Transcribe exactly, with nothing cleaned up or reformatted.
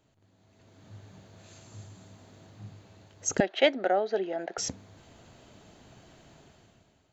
скачать браузер яндекс